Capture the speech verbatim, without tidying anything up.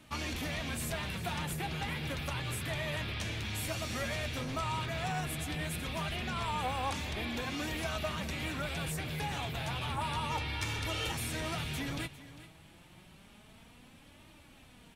Sacrifice to make the final stand. Celebrate the martyrs, cheers to one and all. In memory of our heroes who fell the hell of hall. The lesser of two.